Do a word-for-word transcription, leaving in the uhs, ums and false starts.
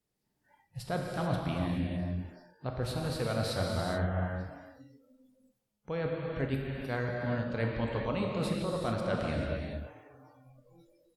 Está, estamos bien. Las personas se van a salvar. Voy a predicar unos tres puntos bonitos y todos van a estar bien.